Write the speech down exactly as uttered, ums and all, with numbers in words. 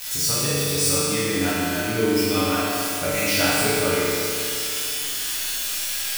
قسمت اقتصادی بین‌المللی به وجود آمد و پیشرفت تاریخ